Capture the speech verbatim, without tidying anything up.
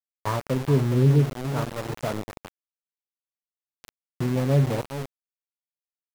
वहाँ पर भी इमीडिएट काम करना चालू किया। बहुत